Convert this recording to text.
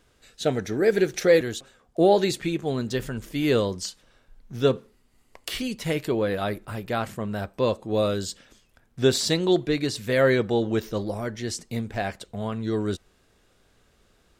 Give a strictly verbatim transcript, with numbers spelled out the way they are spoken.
Some are derivative traders. All these people in different fields. The key takeaway I, I got from that book was the single biggest variable with the largest impact on your results